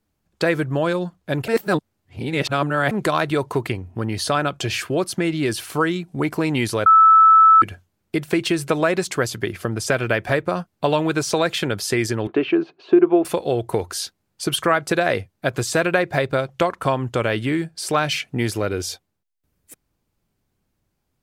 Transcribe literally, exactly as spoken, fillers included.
David Moyle and and guide your cooking when you sign up to Schwartz Media's free weekly newsletter. It features the latest recipe from the Saturday paper, along with a selection of seasonal dishes suitable for all cooks. Subscribe today at the saturday paper dot com dot a u slash newsletters.